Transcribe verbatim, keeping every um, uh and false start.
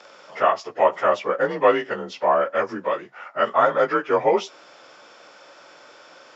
Cast, the podcast where anybody can inspire everybody. And I'm Edric, your host.